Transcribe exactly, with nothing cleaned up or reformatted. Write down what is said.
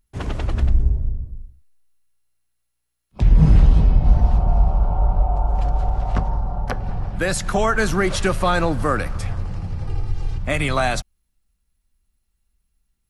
This court has reached a final verdict. Any last